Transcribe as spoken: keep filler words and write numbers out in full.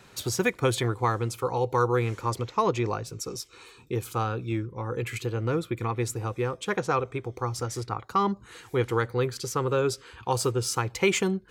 specific posting requirements for all barbering and cosmetology licenses. If uh, you are interested in those, we can obviously help you out. Check us out at people processes dot com. We have direct links to some of those. Also, the citation